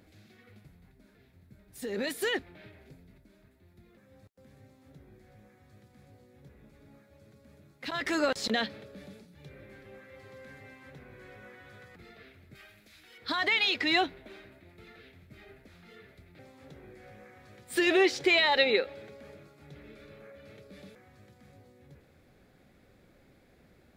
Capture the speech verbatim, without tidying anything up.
潰す。覚悟しな。派手に行くよ。潰してやるよ。